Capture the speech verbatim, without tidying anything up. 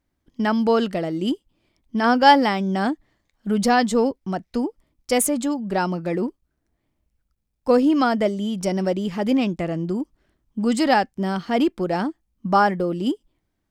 ನಂಬೋಲ್‌ಗಳಲ್ಲಿ, ನಾಗಾಲ್ಯಾಂಡ್‌ನ ರುಝಾಝೋ ಮತ್ತು ಚೆಸೆಜು ಗ್ರಾಮಗಳು, ಕೊಹಿಮಾದಲ್ಲಿ ಜನವರಿ ಹದಿನೆಂಟರಂದು, ಗುಜರಾತ್‌ನ ಹರಿಪುರ, ಬಾರ್ಡೋಲಿ